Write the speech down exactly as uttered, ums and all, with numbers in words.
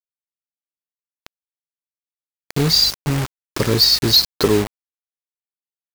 Песня про сестру.